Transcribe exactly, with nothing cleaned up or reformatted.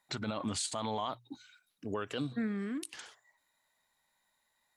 I've been out in the sun a lot, working. Mm-hmm.